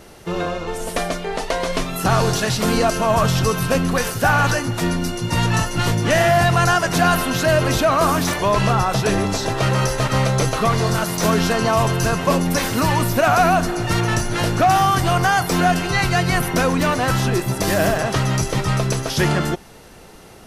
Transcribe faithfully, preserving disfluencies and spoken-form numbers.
Cały wrzesień mija pośród zwykłych zdarzeń. Nie ma nawet czasu, żeby siąść, pomarzyć. Gonią nas spojrzenia obce w obcych lustrach. Gonią nas pragnienia niespełnione wszystkie. Krzykiem